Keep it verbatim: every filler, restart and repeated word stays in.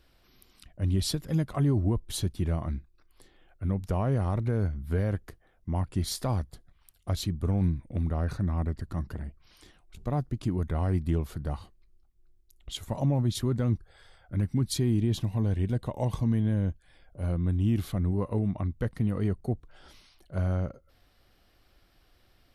En jy sit eintlik al jou hoop sit jy daarin. En op daai harde werk maak jy staat as die bron om daai genade te kan kry. Ons praat bietjie oor daai deel vandag. So vir almal wie so dink, en ek moet sê, hierdie is nogal 'n redelike algemene uh, manier van hoe 'n ou om aanpak in jou eie kop. Uh,